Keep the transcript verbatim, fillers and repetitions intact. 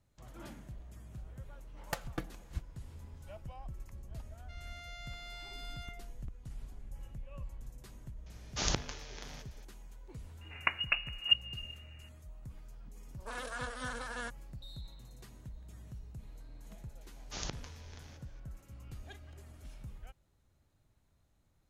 Step up.